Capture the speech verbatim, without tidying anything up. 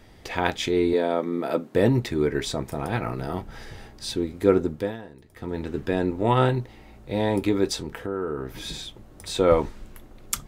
attach a, um, a bend to it or something. I don't know. So we can go to the bend, come into the bend one, and give it some curves. So